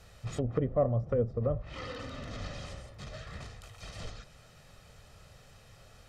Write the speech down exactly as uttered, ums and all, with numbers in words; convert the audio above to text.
Full free farm остается, да?